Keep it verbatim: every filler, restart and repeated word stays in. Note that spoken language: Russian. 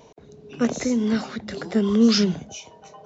А ты нахуй тогда нужен?